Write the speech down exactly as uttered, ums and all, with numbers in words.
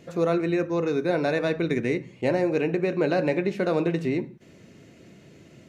ஒரு ஆள் வெளியே போகிறதுக்கு நிறைய வாய்ப்புகள் இருக்குது. ஏன்னா இவங்க ரெண்டு பேர் மேலே நெகட்டிவ் ஷேடாக வந்துடுச்சு.